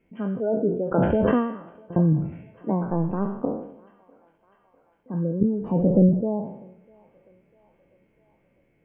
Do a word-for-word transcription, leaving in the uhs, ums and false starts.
ทำธุรกิจเกี่ยวกับเสื้อผ้าทำแต่แต่รักทำเลยใครจะเป็นเจ้า